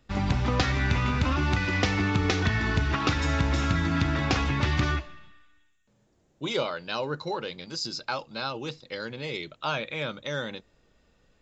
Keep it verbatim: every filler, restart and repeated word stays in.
We are now recording, and this is Out Now with Aaron and Abe. I am Aaron. And